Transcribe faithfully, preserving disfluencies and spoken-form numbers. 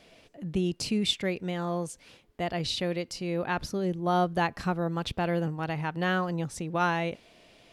the two straight males that I showed it to absolutely love that cover much better than what I have now, and you'll see why.